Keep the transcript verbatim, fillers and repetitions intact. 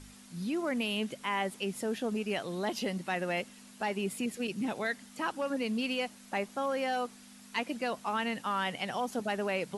You were named as a social media legend, by the way, by the C-Suite Network, Top Woman in Media by Folio. I could go on and on. And also, by the way,